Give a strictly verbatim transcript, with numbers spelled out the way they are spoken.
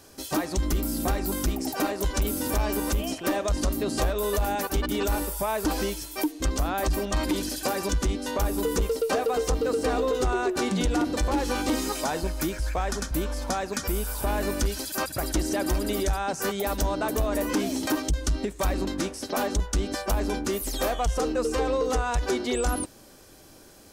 Faz um pix, faz um pix, faz um pix, faz um pix. Leva só teu celular que de lá tu faz um pix. Faz um pix, faz um pix, faz um pix. Leva só teu celular que de lá tu faz um pix. Faz um pix, faz um pix, faz um pix, faz um pix. Pra que se agoniar se a moda agora é pix? E faz um pix, faz um pix, faz um pix. Leva só teu celular que de lá